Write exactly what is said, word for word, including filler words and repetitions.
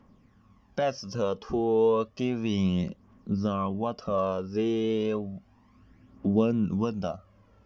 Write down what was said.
best to giving the water they want.